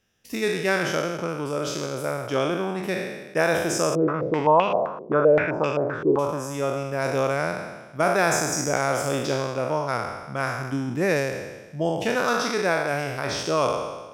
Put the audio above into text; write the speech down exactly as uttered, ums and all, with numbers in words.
یه دیگه هم اشاره میکنه گزارشی به نظر جالب اونه که در اقتصادهای ثبات یا در اقتصادهای ثبات زیادی ندارن و دسترسی به ارزهای جهان روا هم محدوده، ممکنه آنچه که در دهه هشتاد